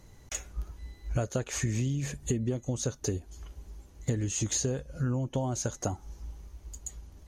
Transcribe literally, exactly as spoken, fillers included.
L'attaque fut vive et bien concertée, et le succès longtemps incertain.